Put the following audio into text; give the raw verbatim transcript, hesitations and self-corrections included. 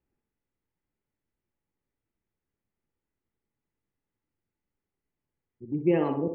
ودي فيها امراض